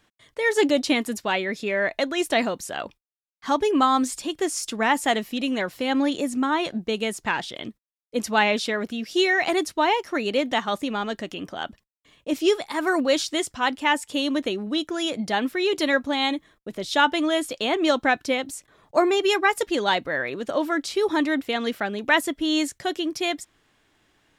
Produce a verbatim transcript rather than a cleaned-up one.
There's a good chance it's why you're here, at least I hope so. Helping moms take the stress out of feeding their family is my biggest passion. It's why I share with you here, and it's why I created the Healthy Mama Cooking Club. If you've ever wished this podcast came with a weekly done-for-you dinner plan with a shopping list and meal prep tips, or maybe a recipe library with over two hundred family-friendly recipes, cooking tips,